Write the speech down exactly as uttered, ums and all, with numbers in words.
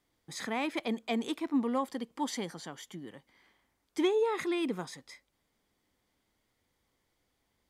schrijven en, en ik heb hem beloofd dat ik postzegels zou sturen. Twee jaar geleden was het.